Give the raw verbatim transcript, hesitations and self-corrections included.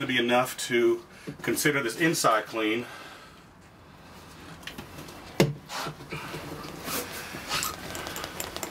to be enough to consider this inside clean.